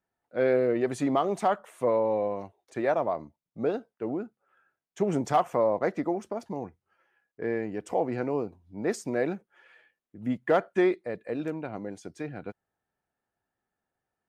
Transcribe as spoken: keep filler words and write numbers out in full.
Øh, jeg vil sige mange tak for, til jer, der var med derude. Tusind tak for rigtig gode spørgsmål. Øh, jeg tror, vi har nået næsten alle. Vi gør det, at alle dem, der har meldt sig til her, der